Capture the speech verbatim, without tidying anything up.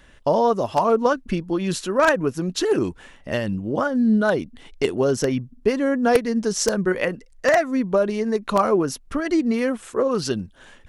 All the hard luck people used to ride with him, too. And one night, it was a bitter night in December, and everybody in the car was pretty near frozen.